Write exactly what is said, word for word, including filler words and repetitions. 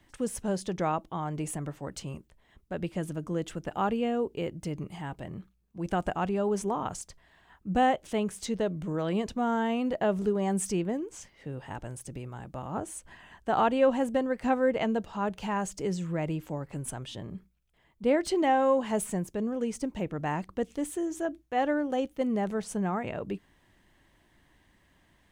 It was supposed to drop on December fourteenth, but because of a glitch with the audio, it didn't happen. We thought the audio was lost. But thanks to the brilliant mind of Luann Stevens, who happens to be my boss, the audio has been recovered and the podcast is ready for consumption. Dare to Know has since been released in paperback, but this is a better late than never scenario.